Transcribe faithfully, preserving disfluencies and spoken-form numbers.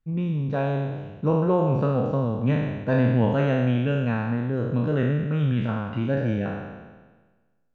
นิ่งๆใจโล่งๆสงบๆเงี้ยแต่ในหัวก็ยังมีเรื่องงานให้เลิกมันก็เลยไม่ไม่มีสมาธิสักทีอะ